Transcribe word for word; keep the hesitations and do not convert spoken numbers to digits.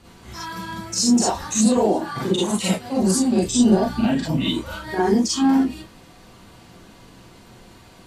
진짜 부드러워. 이렇게. 또 무슨 맥주인데? 나는 참